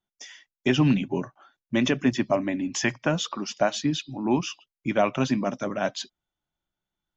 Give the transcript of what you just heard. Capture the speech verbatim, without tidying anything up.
És omnívor: menja principalment insectes, crustacis, mol·luscs i d'altres invertebrats.